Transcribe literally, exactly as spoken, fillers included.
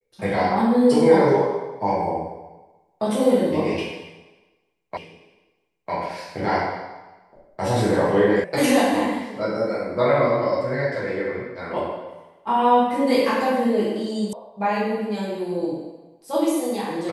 내가 나는, 조금이라도, 어, 어, 어, 아, 조금이라도 뭐? 얘기해줘. 어, 그러니까, 아, 사실 내가 뭐 얘기해. 나, 나, 나, 너랑 너랑 어떻게 생각할까 얘기해볼래? 어, 나눠봐. 아, 근데 아까 그, 이 말고 그냥 요 서비스냐, 안전